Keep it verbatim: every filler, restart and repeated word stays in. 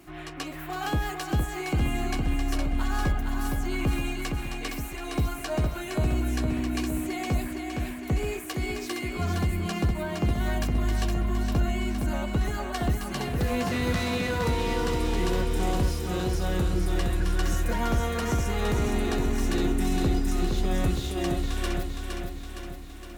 Не хватит сил все отпустить и все забыть. Из всех тысячи глаз не понять, почему твоих забыл навсегда. Ты переел, я просто завязал. Стало сердце биться чаще.